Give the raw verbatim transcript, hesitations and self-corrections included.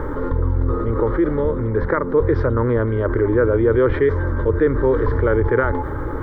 Nin confirmo nin descarto, esa non é a miña prioridade a día de hoxe, o tempo esclarecerá